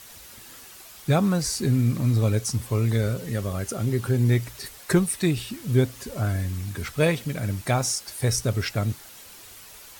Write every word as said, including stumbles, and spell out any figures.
Wir haben es in unserer letzten Folge ja bereits angekündigt. Künftig wird ein Gespräch mit einem Gast fester Bestandteil